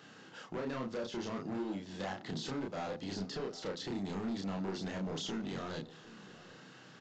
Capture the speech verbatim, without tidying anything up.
Right now, investors aren't really that concerned about it because until it starts hitting the earnings numbers and they have more certainty on it,